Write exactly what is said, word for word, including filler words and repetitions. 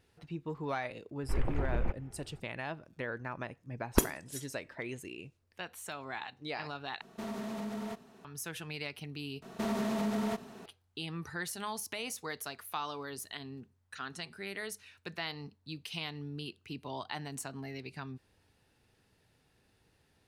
The people who I was a viewer of and such a fan of, they're now my, my best friends, which is like crazy. That's so rad. Yeah. I love that. Um, social media can be impersonal space where it's like followers and content creators, but then you can meet people and then suddenly they become